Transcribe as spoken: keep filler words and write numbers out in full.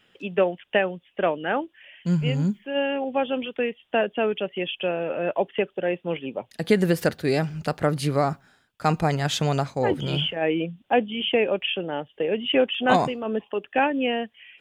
idą w tę stronę, mhm. więc uważam, że to jest ta, cały czas jeszcze opcja, która jest możliwa. A kiedy wystartuje ta prawdziwa kampania Szymona Hołowni? A dzisiaj, a dzisiaj o trzynastej. O dzisiaj o trzynastej o. mamy spotkanie.